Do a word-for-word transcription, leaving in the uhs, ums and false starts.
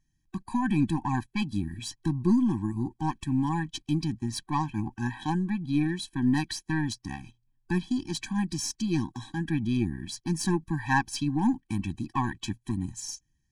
According to our figures, the Boolaroo ought to march into this grotto a hundred years from next Thursday. But he is trying to steal a hundred years, and so perhaps he won't enter the Arch of Finis.